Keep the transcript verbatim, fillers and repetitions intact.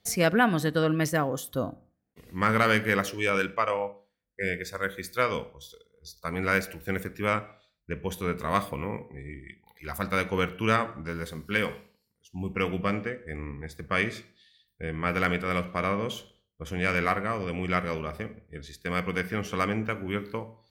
Si hablamos de todo el mes de agosto. Más grave que la subida del paro eh, que se ha registrado, pues es también la destrucción efectiva de puestos de trabajo, ¿no? Y, y la falta de cobertura del desempleo. Es muy preocupante que en este país eh, más de la mitad de los parados pues son ya de larga o de muy larga duración. Y el sistema de protección solamente ha cubierto